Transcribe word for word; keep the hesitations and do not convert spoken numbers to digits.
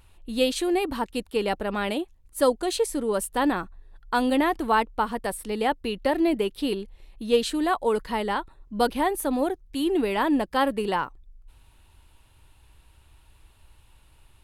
येशूने भाकीत केल्याप्रमाणे चौकशी सुरू असताना अंगणात वाट पाहत असलेल्या पीटरनेदेखील येशूला ओळखायला बघ्यांसमोर तीन वेळा नकार दिला.